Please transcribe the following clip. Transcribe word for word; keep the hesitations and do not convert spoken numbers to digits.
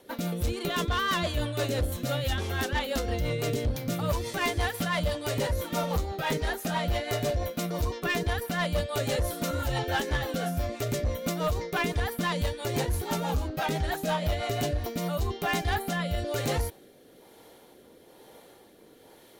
Siria ma yongo yesu yangara yore. Oh paina sa yongo yesu, oh paina sa ye. Oh paina sa yongo yesu elana yesu. Oh paina sa yongo yesu, oh paina sa ye. Oh paina sa yongo yesu.